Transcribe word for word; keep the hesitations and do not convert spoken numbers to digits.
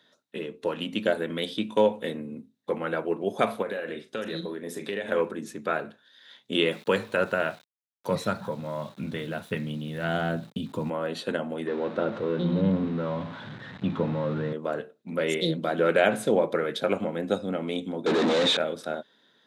eh, políticas de México en, como la burbuja fuera de la historia, sí. porque ni siquiera es algo principal. Y después trata cosas como de la feminidad y como ella era muy devota a todo el mundo y como de, val- de sí. valorarse o aprovechar los momentos de uno mismo que tenía ella, o sea,